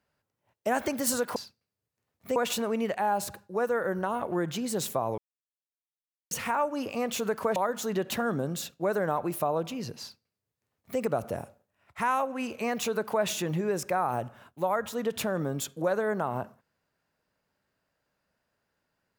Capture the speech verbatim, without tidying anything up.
And I think this is a question that we need to ask whether or not we're a Jesus follower. How we answer the question largely determines whether or not we follow Jesus. Think about that. How we answer the question, who is God, largely determines whether or not